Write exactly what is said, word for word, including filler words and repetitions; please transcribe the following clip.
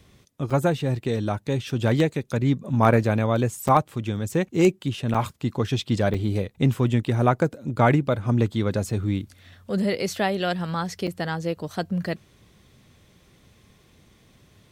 गजा शहर के इलाके शुजाइया के करीब मारे जाने वाले सात फौजियों में से एक की शनाख्त की कोशिश की जा रही है। इन फौजियों की हलाकत गाड़ी पर हमले की वजह से हुई। उधर इसराइल और हमास के इस तनाज़े को खत्म कर